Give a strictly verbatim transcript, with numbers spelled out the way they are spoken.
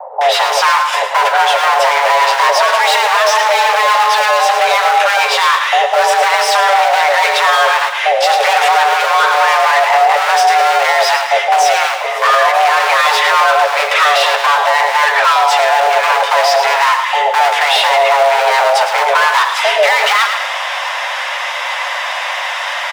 So, individual T Vs. So, appreciate listening, being available to us, and being able to preach. Listen to his sermon, he did a great job. Just beautiful to be on the land and listening to years and seeing young guys grow up and be passionate about their, their call to and given a place to do that. I appreciate him being able to be a part of that. Here in Cap.